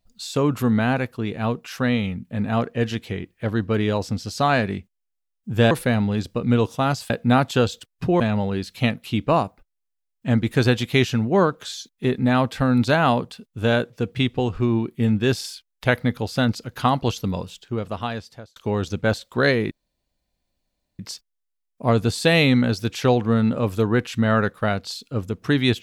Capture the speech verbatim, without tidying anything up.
so dramatically out-train and out-educate everybody else in society that poor families, but middle-class, not just poor families, can't keep up. And because education works, it now turns out that the people who, in this technical sense, accomplish the most, who have the highest test scores, the best grades, are the same as the children of the rich meritocrats of the previous